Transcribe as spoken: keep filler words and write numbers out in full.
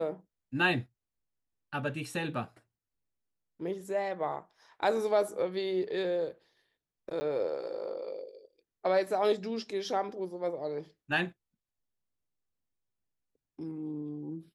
Nein, aber dich selber. Mich selber. Also sowas wie, äh, äh, aber jetzt auch nicht Duschgel, Shampoo, sowas auch nicht. Nein. Mm.